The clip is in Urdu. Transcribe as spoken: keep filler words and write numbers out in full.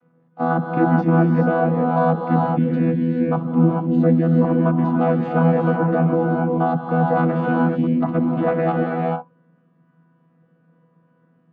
آپ کے مثال کے بعد آپ کے بھتیجے مخدوم سید محمد اسماعیل شاہ مرحوم کو آپ کا جانشین منتخب کیا گیا ہے۔